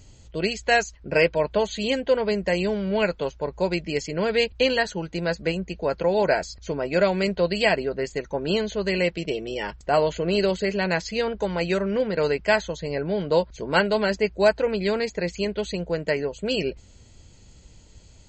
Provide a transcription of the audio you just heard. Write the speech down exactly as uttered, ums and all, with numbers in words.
Turistas reportó ciento noventa y uno muertos por COVID diecinueve en las últimas veinticuatro horas, su mayor aumento diario desde el comienzo de la epidemia. Estados Unidos es la nación con mayor número de casos en el mundo, sumando más de cuatro millones trescientos cincuenta y dos mil.